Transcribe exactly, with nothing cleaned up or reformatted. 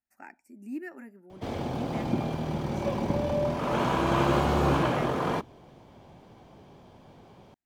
fragt sie. Liebe oder Gewohnheit?